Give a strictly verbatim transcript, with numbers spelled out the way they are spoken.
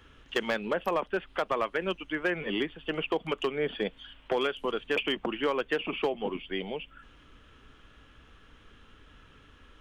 και μένουν μέσα, αλλά αυτές καταλαβαίνετε ότι δεν είναι λύσεις και εμείς το έχουμε τονίσει πολλές φορές και στο Υπουργείο αλλά και στους όμορους Δήμους.